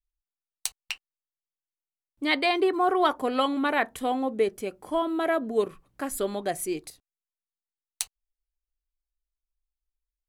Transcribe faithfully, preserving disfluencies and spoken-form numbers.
Nyadendi morwako long maratong' obet e kom marabuor kasomo gaset.